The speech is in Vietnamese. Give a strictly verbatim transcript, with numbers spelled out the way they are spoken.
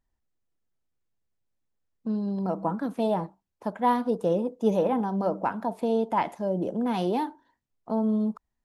Ừm, mở quán cà phê à? Thật ra thì chế chị thấy rằng là mở quán cà phê tại thời điểm này á, ừm